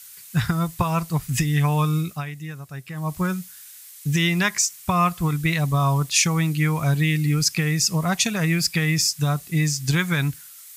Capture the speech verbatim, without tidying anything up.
part of the whole idea that I came up with. The next part will be about showing you a real use case, or actually a use case that is driven